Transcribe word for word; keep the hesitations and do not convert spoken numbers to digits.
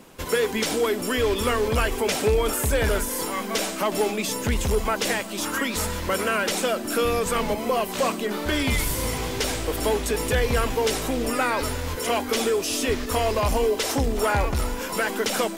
Baby boy real, learn life from born sinners. I roam these streets with my khakis creased, my nine tuck, cuz I'm a motherfucking beast. Before today I'm gon' cool out, talk a little shit, call a whole crew out. Back a couple